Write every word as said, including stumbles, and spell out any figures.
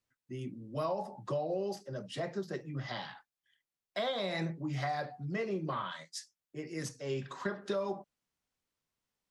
the wealth goals and objectives that you have. And we have mini mines. It is a crypto